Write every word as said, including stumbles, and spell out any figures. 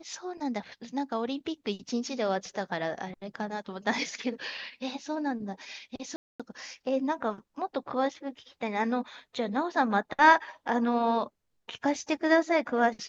そうなんだ。ふなんかオリンピックいちにちで終わってたから、あれかなと思ったんですけど、えーそうなんだ。えーそうか。えーなんかもっと詳しく聞きたいな。あの、じゃあ、なおさんまた、あの、聞かせてください。詳し